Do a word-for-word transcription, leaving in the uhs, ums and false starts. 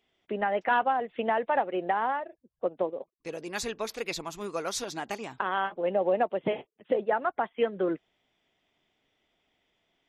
pina de cava al final para brindar con todo. Pero dinos el postre, que somos muy golosos, Natalia. Ah, bueno, bueno, pues se, se llama pasión dulce.